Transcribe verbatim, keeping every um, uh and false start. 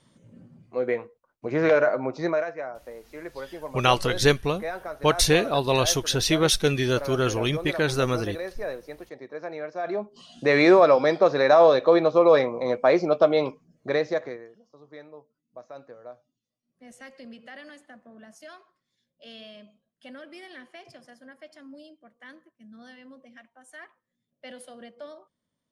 Muy bien. Muchísimas gracias, Shirley, por esta información. Un altre exemple pot ser el de les successives candidatures olímpiques de Madrid. Del ciento ochenta y tres aniversario, debido al aumento acelerado de COVID, no solo en, en el país, sino también Grecia, que está sufriendo bastante, ¿verdad? Exacto, invitar a nuestra población eh, que no olviden la fecha, o sea, es una fecha muy importante que no debemos dejar pasar, pero sobre todo